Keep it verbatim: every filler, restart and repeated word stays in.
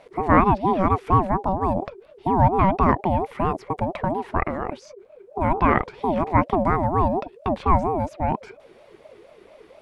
provided he had a favorable wind, he would no doubt be in France within twenty-four hours. No doubt he had reckoned on the wind and chosen this route.